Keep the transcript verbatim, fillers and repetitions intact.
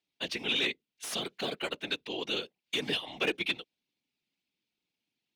രാജ്യങ്ങളിലെ സർക്കാർ കടത്തിന്റെ തോത് എന്നെ അമ്പരപ്പിക്കുന്നു.